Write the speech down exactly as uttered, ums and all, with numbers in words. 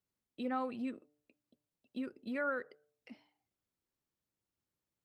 you know, you, you, you're,